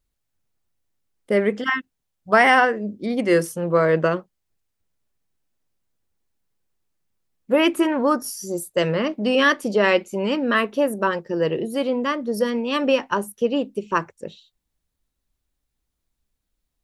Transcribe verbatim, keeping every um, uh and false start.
Tebrikler. Bayağı iyi gidiyorsun bu arada. Bretton Woods sistemi, dünya ticaretini merkez bankaları üzerinden düzenleyen bir askeri ittifaktır.